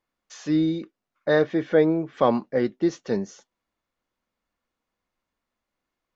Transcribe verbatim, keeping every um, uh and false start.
See everything from a distance.